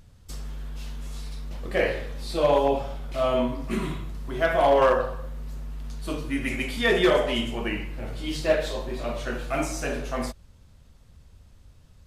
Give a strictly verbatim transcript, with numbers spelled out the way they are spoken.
Okay, so um, we have our, so the, the, the key idea of the, or the kind of key steps of this uncentered transfer